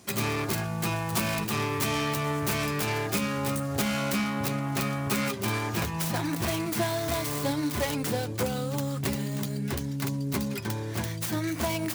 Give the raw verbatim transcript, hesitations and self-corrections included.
Some things are lost, some things are broken. Some things